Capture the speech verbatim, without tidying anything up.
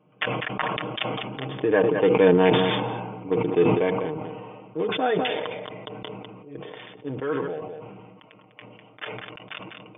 Let's do that to take a nice look at this background. It looks like it's invertible.